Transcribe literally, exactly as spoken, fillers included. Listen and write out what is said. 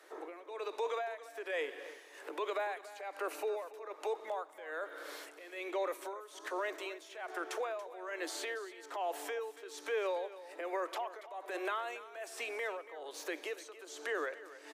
We're going to go to the book of Acts today. The book of Acts, chapter four. Put a bookmark there, and then go to First Corinthians chapter twelve. We're in a series called Fill to Spill, and we're talking about the nine messy miracles, the gifts of the Spirit.